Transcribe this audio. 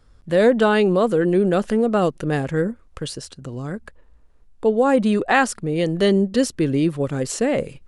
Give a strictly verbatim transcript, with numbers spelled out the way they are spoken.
"Their dying mother knew nothing about the matter," persisted the Lark. "But why do you ask me and then disbelieve what I say?